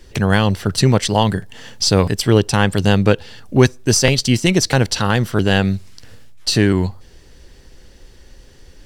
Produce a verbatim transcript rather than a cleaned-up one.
around for too much longer. So it's really time for them. But with the Saints, do you think it's kind of time for them to